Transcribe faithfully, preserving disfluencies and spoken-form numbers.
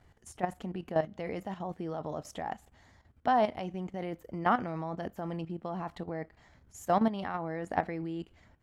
stress can be good. There is a healthy level of stress. But I think that it's not normal that so many people have to work so many hours every week